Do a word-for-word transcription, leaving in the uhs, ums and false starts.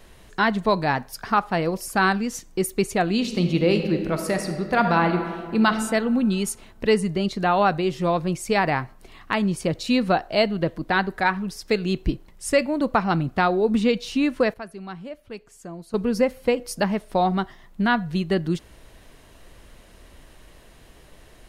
Advogados Rafael Salles, especialista em Direito e Processo do Trabalho, e Marcelo Muniz, presidente da O A B Jovem Ceará. A iniciativa é do deputado Carlos Felipe. Segundo o parlamentar, o objetivo é fazer uma reflexão sobre os efeitos da reforma na vida dos